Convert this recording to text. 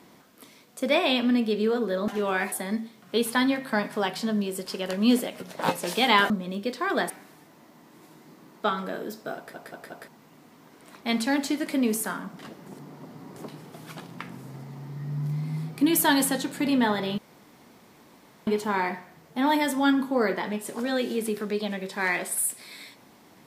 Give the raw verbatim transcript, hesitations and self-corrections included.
Today I'm going to give you a little your lesson based on your current collection of Music Together music. So get out mini guitar lesson, bongos book, and turn to the Canoe Song. Canoe Song is such a pretty melody. Guitar. It only has one chord. That makes it really easy for beginner guitarists.